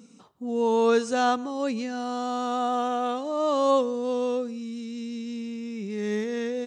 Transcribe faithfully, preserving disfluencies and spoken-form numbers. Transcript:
Woza moya